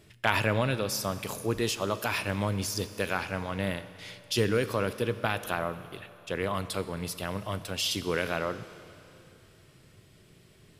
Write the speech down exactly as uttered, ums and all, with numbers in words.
قهرمان داستان که خودش حالا قهرمان نیست، ضد قهرمانه، جلوی کاراکتر بد قرار میگیره، جلوی آنتاگونیست که همون آنتون شیگوره قرار میگیره.